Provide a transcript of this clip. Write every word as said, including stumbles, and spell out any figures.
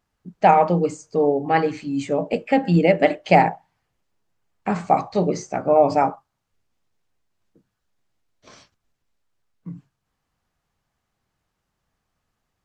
dato questo maleficio e capire perché ha fatto questa cosa.